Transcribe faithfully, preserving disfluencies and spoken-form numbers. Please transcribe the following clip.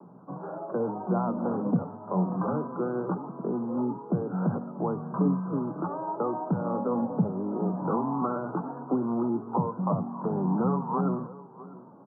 Cause I've been up on my grind, and you said rap was simple. So tell them, hey, it don't mind when we pop up in the room.